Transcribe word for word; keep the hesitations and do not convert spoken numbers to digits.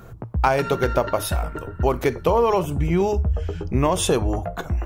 a esto que está pasando, porque todos los views no se buscan.